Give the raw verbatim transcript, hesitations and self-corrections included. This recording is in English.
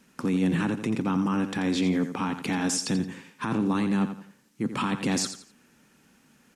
and how to think about monetizing your podcast and how to line up your podcast